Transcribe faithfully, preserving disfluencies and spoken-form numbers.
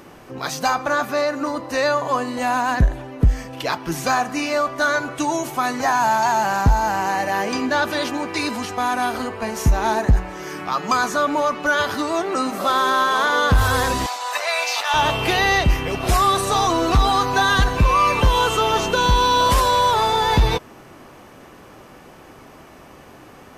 Mas dá pra ver no teu olhar que apesar de eu tanto falhar, ainda vês motivos para repensar. Há mais amor para relevar. Deixa que eu posso lutar por nós os dois.